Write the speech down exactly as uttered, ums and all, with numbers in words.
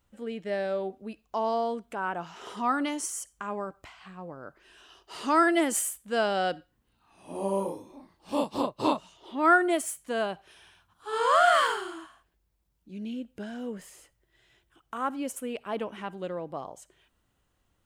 Though, we all gotta harness our power. Harness the... Oh, harness the... Ah! You need both. Obviously, I don't have literal balls.